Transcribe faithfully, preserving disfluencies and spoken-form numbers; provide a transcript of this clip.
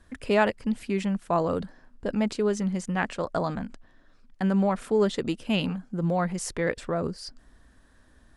Chaotic confusion followed, but Mitchie was in his natural element, and the more foolish it became, the more his spirits rose.